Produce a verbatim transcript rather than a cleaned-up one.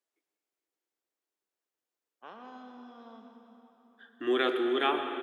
Muratura